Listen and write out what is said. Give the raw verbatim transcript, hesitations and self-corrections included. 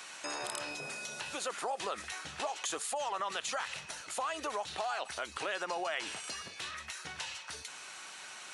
There's a problem. Rocks have fallen on the track. Find the rock pile and clear them away.